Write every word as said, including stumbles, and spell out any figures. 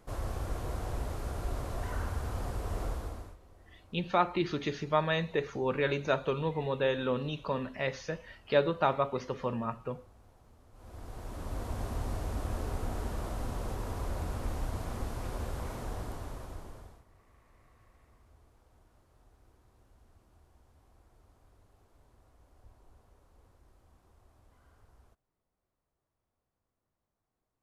Infatti successivamente fu realizzato il nuovo modello Nikon S che adottava questo formato.